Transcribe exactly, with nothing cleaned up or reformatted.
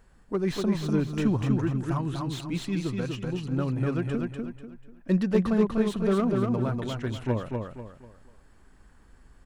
Were they some of the two hundred thousand species of vegetables known hitherto? And did they claim a place of their own in the Lacustrine flora?